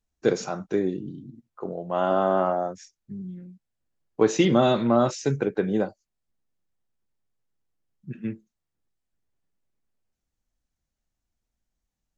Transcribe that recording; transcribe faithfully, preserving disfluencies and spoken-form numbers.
interesante y como más, mm, pues sí, más, más entretenida. Ujú.